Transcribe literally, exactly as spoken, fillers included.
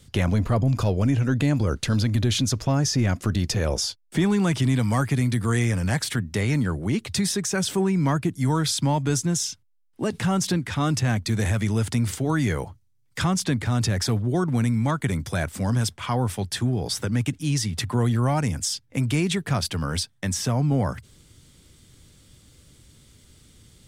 Gambling problem? Call one eight hundred gambler. Terms and conditions apply. See app for details. Feeling like you need a marketing degree and an extra day in your week to successfully market your small business? Let Constant Contact do the heavy lifting for you. Constant Contact's award-winning marketing platform has powerful tools that make it easy to grow your audience, engage your customers, and sell more.